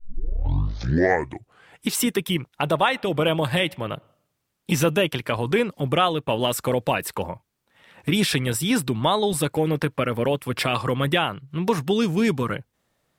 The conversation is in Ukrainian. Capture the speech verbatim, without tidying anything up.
Владу. І всі такі, а давайте оберемо гетьмана. І за декілька годин обрали Павла Скоропадського. Рішення з'їзду мало узаконити переворот в очах громадян, ну бо ж були вибори.